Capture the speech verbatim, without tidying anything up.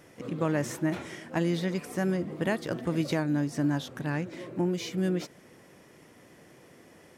i bolesne, ale jeżeli chcemy brać odpowiedzialność za nasz kraj, my musimy myśleć